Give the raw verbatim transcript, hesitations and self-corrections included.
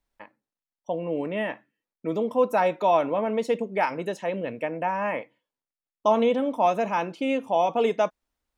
ของหนูเนี่ยหนูต้องเข้าใจก่อนว่ามันไม่ใช่ทุกอย่างที่จะใช้เหมือนกันได้ตอนนี้ทั้งขอสถานที่ขอผลิต